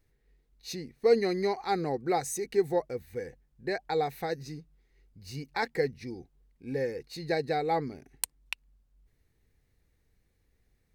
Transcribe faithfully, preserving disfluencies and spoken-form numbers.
Tsi ƒe nyɔnyɔ anɔ blaasiekɛ-vɔ-eve ɖe alafa dzi. Dzi ake dzo le tsidzadza la me.